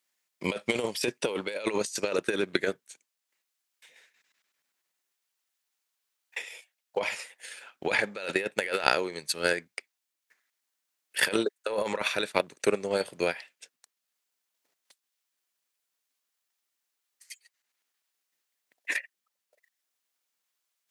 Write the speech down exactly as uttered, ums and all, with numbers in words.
مات منهم ستة والباقي قالوا بس بقى لا تقلب بجد. واحد واحد بلدياتنا جدع قوي من سوهاج، خلي التوأم راح حلف على الدكتور ان هو ياخد واحد.